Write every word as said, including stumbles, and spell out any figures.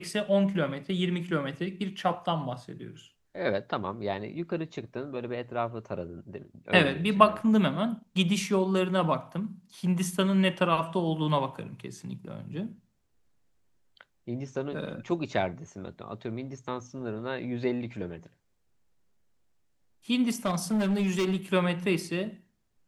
ise on kilometre, yirmi kilometrelik bir çaptan bahsediyoruz. Evet, tamam. Yani yukarı çıktın, böyle bir etrafı taradın, değil mi? Öyle Evet, bir düşünelim. bakındım hemen. Gidiş yollarına baktım. Hindistan'ın ne tarafta olduğuna bakarım kesinlikle önce. Hindistan'ın Ee, çok içeridesin. Atıyorum Hindistan sınırına yüz elli kilometre. Hindistan sınırında yüz elli kilometre ise